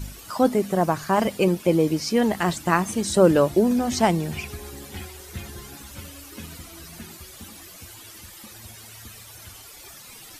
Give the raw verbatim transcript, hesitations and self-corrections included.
Dejó de trabajar en televisión hasta hace solo unos años.